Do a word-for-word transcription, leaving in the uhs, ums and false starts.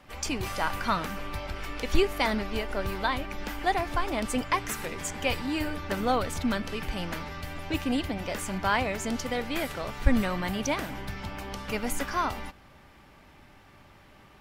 two dot com. If you found a vehicle you like, let our financing experts get you the lowest monthly payment. We can even get some buyers into their vehicle for no money down. Give us a call.